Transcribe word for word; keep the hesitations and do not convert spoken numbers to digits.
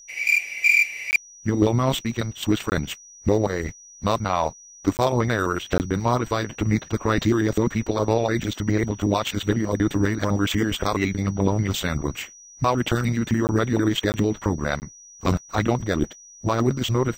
You will now speak in Swiss French. No way. Not now. The following errors has been modified to meet the criteria for people of all ages to be able to watch this video due to Raid Overseer Scott eating a bologna sandwich. Now returning you to your regularly scheduled program. Uh, I don't get it. Why would this notif-